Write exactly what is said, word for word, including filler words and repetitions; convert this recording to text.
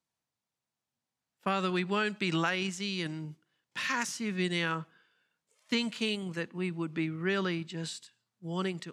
Father, we won't be lazy and passive in our thinking, that we would be really just wanting to